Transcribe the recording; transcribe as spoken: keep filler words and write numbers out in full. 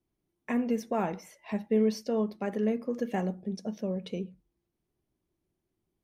Andy's wives have been restored by the local development authority.